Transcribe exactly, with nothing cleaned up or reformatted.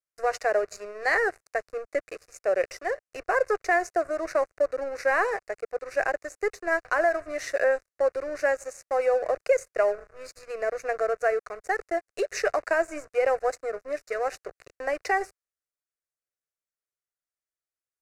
zwłaszcza rodzinne, w takim typie historycznym i bardzo często wyruszał w podróże, takie podróże artystyczne, ale również w podróże ze swoją orkiestrą. Jeździli na różnego rodzaju koncerty i przy okazji zbierał właśnie również dzieła sztuki. Najczęściej